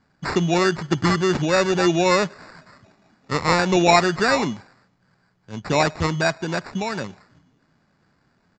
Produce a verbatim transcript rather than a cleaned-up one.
some words at the beavers wherever they were, and the water drained until I came back the next morning.